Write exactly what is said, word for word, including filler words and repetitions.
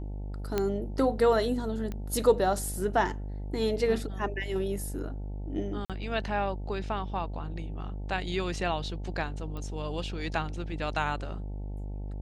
可能对我给我的印象都是机构比较死板。那你这个说的还蛮有意思的。嗯嗯，因为他要规范化管理嘛，但也有一些老师不敢这么做，我属于胆子比较大的。